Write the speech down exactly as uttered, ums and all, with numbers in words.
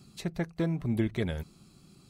채택된 분들께는